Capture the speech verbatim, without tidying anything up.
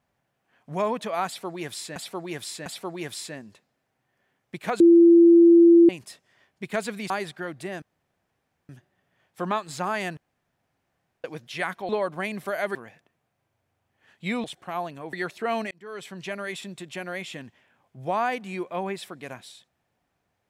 Woe to us, for we have sinned, for we have sinned, for we have sinned. Because of, because of these eyes grow dim. For Mount Zion, with jackal, Lord, reign forever it. You prowling over your throne endures from generation to generation. Why do you always forget us?